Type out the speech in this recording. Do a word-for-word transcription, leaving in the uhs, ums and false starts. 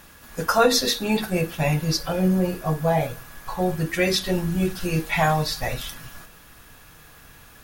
The closest nuclear plant is only away, called the Dresden Nuclear Power Station.